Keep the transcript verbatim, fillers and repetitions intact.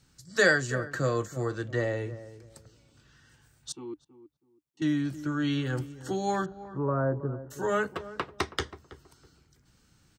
There's your code for the day. So, two, three, and four, slide to the front.